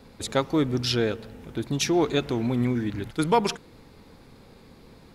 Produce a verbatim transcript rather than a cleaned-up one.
Какой бюджет? То есть ничего этого мы не увидели. То есть бабушка